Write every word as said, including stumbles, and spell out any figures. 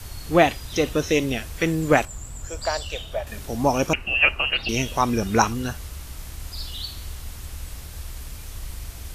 แวต เจ็ดเปอร์เซ็นต์ เนี่ยเป็นแวตคือการเก็บแวตเนี่ยผมบอกเลยเพราะนี่ความเหลื่อมล้ำนะ